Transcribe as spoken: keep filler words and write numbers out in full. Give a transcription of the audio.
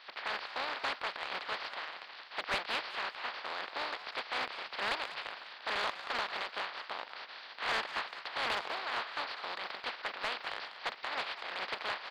transformed my brother into a stag, had reduced our castle and all its defences to miniatures, and locked them up in a glass box, and in fact turning all our household into different vapours, had banished them into glass